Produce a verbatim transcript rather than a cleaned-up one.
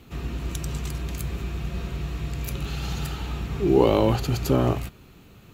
Wow, esto está